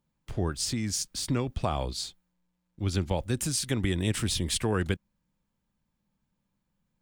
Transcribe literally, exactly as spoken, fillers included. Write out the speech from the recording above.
Port sees snowplows was involved. This is going to be an interesting story, but